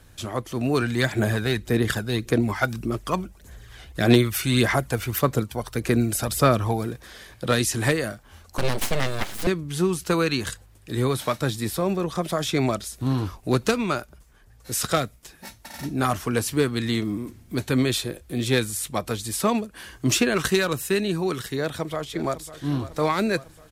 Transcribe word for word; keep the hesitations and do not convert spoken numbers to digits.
نحط الامور اللي احنا هذا التاريخ هذا كان محدد من قبل، يعني في حتى في فتره وقتها كان صرصار هو رئيس الهيئه، كنا نفعل حساب زوز تواريخ اللي هو سبعطاش ديسمبر وخمسة وعشرين مارس، مم. وتم اسقاط نعرفوا الاسباب اللي ما تمش انجاز سبعطاش ديسمبر، مشينا الخيار الثاني هو الخيار خمسة وعشرين مارس. تو عندنا